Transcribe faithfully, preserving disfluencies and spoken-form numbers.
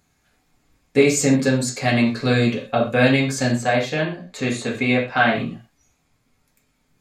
These symptoms can include a burning sensation to severe pain.